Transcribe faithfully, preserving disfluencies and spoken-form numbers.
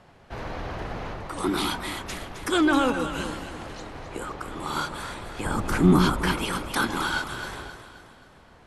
このこのよくもよくも測りおったな。